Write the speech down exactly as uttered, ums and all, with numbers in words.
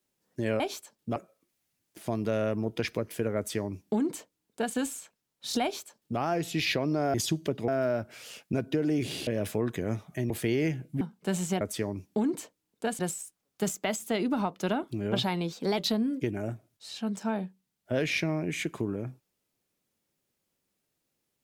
Ja. Echt? Na, von der Motorsportföderation. Und? Das ist schlecht? Na, es ist schon ein super Druck. Äh, natürlich ein Erfolg, ja. Ein Trophäe. Das ist ja. Und? Das ist das Beste überhaupt, oder? Ja. Wahrscheinlich. Legend. Genau. Ist schon toll. Ja, ist schon, ist schon cool, ja.